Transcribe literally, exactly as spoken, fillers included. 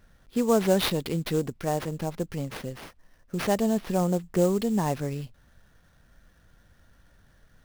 He was ushered into the presence of the princess, who sat on a throne of gold and ivory.